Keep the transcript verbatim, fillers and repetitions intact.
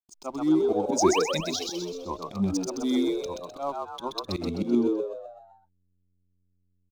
W or visit industry dot n s w dot gov dot a u.